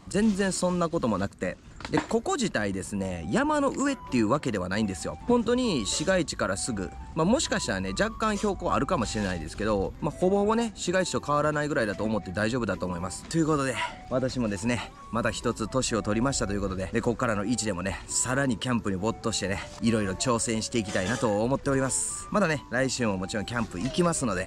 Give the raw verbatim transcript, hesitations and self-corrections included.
全然そんなこともなくて。で、ここ自体ですね、山の上っていうわけではないんですよ。本当に市街地からすぐ、まあもしかしたらね、若干標高あるかもしれないですけど、まあほぼほぼね、市街地と変わらないぐらいだと思って大丈夫だと思います。ということで、私もですね、また一つ年を取りましたということで、で、ここからの位置でもね、さらにキャンプに没頭してね、いろいろ挑戦していきたいなと思っております。まだね、来週ももちろんキャンプ行きますので、